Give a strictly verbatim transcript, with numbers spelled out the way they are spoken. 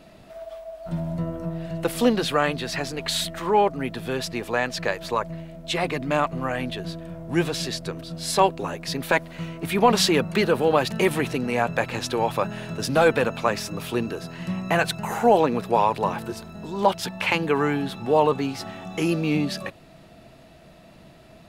The Flinders Ranges has an extraordinary diversity of landscapes like jagged mountain ranges, river systems, salt lakes. In fact, if you want to see a bit of almost everything the outback has to offer, there's no better place than the Flinders. And it's crawling with wildlife. There's lots of kangaroos, wallabies, emus,